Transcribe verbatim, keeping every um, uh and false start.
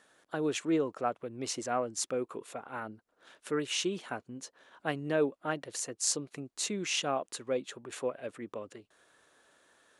I was real glad when Missus Allen spoke up for Anne, for if she hadn't, I know I'd have said something too sharp to Rachel before everybody.